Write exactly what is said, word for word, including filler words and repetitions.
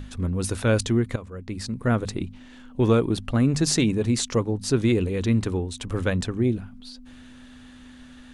Bottman was the first to recover at decent gravity, although it was plain to see that he struggled severely at intervals to prevent a relapse.